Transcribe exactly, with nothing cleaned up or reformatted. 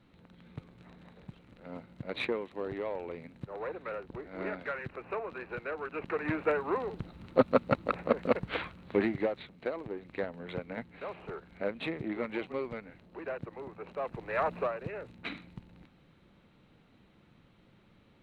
Uh, that shows where you all lean. No, wait a minute. We, uh, we haven't got any facilities in there. We're just going to use that room. But you got some television cameras in there. No, sir. Haven't you? You're going to just move in there? We'd have to move the stuff from the outside in.